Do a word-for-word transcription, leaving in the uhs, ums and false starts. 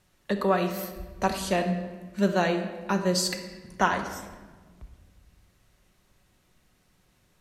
y gwaith darllen fyddai addysg daeth.